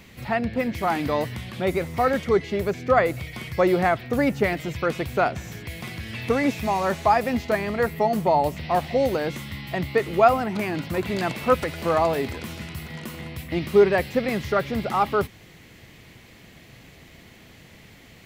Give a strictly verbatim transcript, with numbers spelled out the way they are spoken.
ten pin triangle make it harder to achieve a strike, but you have three chances for success. Three smaller five inch diameter foam balls are holeless and fit well in hands, making them perfect for all ages. Included activity instructions offer